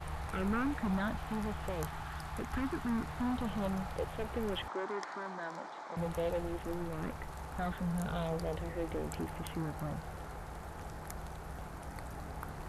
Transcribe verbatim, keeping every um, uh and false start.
Our man could not see his face, but presently it seemed to him that something which glittered for a moment on the bed unusually white fell from her eyes onto her dainty fishy ribbon.